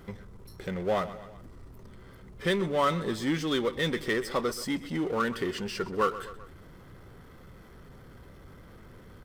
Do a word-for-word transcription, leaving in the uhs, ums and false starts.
pin one. Pin one is usually what indicates how the C P U orientation should work.